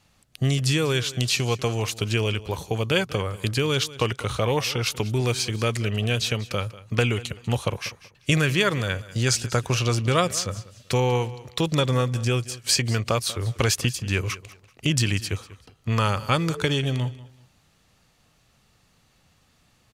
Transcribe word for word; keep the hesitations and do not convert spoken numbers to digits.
не делаешь ничего того, что делали плохого до этого, и делаешь только хорошее, что было всегда для меня чем-то далеким, но хорошим. И, наверное, если так уж разбираться, то тут, наверное, надо делать сегментацию, простите, девушки, и делить их на Анну Каренину,